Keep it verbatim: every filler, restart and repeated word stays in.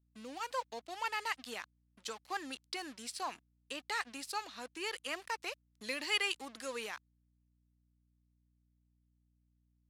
ᱱᱚᱣᱟ ᱫᱚ ᱚᱯᱚᱢᱟᱱ ᱟᱱᱟᱜ ᱜᱮᱭᱟ ᱡᱚᱠᱷᱚᱱ ᱢᱤᱫᱴᱟᱝ ᱫᱤᱥᱚᱢ ᱮᱴᱟᱜ ᱫᱤᱥᱚᱢ ᱦᱟᱹᱛᱭᱟᱹᱨ ᱮᱢ ᱠᱟᱛᱮ ᱞᱟᱹᱲᱦᱟᱹᱭ ᱨᱮᱭ ᱩᱫᱽᱜᱟᱹᱣ ᱮᱭᱟ ᱾